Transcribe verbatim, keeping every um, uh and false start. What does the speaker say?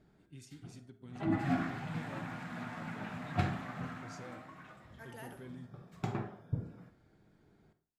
Y si, y si te pones... O sea, ah, el claro. papel y...